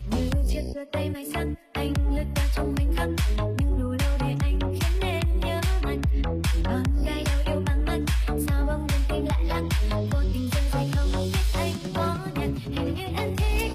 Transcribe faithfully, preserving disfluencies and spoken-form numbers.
Như chiếc đưa tay mây sắc, anh lướt qua trong khoảnh khắc, nhưng đủ lâu để anh khiến em nhớ mặt. Ngón tay đau yêu bằng mắt, sao bỗng nhiên tim lại lắc, vô tình dừng dài không biết anh có nhận. Hình như anh thích